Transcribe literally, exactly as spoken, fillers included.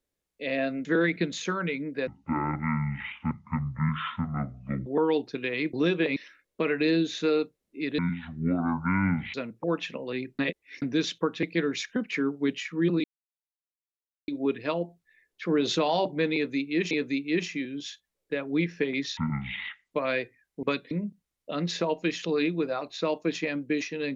And very concerning that that is the condition of the world today, living, but it is uh, it is what it is. Unfortunately, this particular scripture, which really would help to resolve many of the issue of the issues that we face by but unselfishly, without selfish ambition and